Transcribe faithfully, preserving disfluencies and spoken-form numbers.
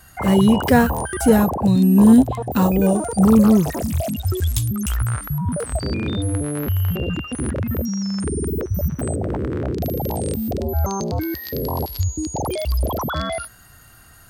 àyíká tí a kùn ní àwọ̀ búlúù.